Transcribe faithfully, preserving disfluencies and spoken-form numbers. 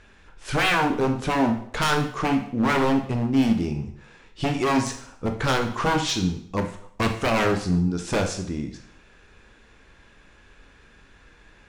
through and through concrete willing and needing. He is a concretion of a thousand necessities.